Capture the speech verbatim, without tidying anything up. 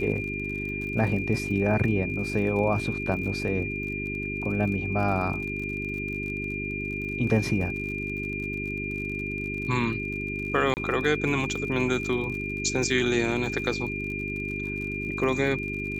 que la gente siga riéndose o asustándose con la misma intensidad. Mm, pero creo que depende mucho también de tu sensibilidad en este caso. Creo que